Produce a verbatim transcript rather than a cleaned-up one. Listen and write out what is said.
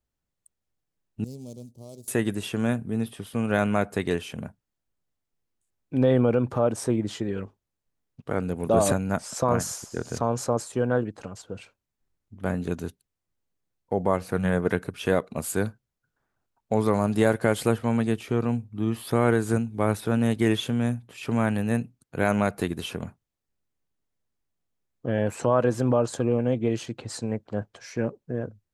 Neymar'ın Paris'e gidişi mi, Vinicius'un Real Madrid'e gelişi mi? Neymar'ın Paris'e gidişi diyorum. Ben de burada Daha seninle sans aynı fikirde. sansasyonel bir transfer. Bence de o Barcelona'ya bırakıp şey yapması. O zaman diğer karşılaşmama geçiyorum. Luis Suarez'in Barcelona'ya gelişi mi, Tchouaméni'nin Real Madrid'e gidişi mi? Ee, Suarez'in Barcelona'ya gelişi kesinlikle. Tuşu, e,